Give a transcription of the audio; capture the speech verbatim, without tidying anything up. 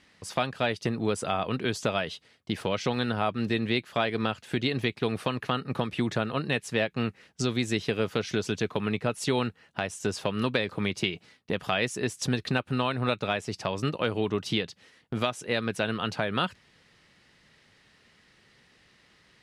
aus Frankreich, den U S A und Österreich. Die Forschungen haben den Weg freigemacht für die Entwicklung von Quantencomputern und Netzwerken sowie sichere verschlüsselte Kommunikation, heißt es vom Nobelkomitee. Der Preis ist mit knapp neunhundertdreißigtausend Euro dotiert. Was er mit seinem Anteil macht?